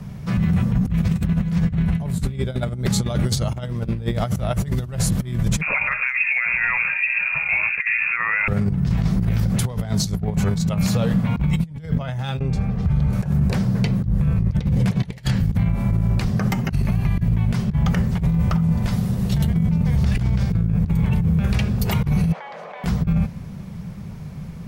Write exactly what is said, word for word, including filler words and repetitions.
Obviously you don't have a mixer like this at home, and the I, th I think the recipe, the chicken and twelve ounces of water and stuff, so you can do it by hand.